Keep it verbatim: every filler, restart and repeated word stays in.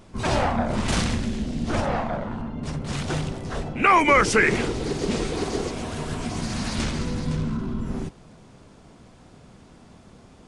No mercy!